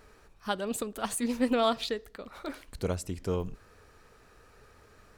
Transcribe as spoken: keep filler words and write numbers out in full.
Hádam som to asi vymenovala všetko. Ktorá z týchto